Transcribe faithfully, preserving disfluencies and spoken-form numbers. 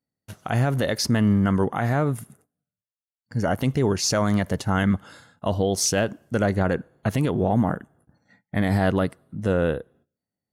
I have the X-Men number. I have, because I think they were selling at the time a whole set that I got at, I think at Walmart. And it had like the